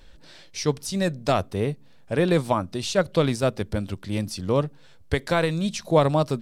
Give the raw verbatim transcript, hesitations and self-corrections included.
și obține date relevante și actualizate pentru clienții lor, pe care nici cu o armată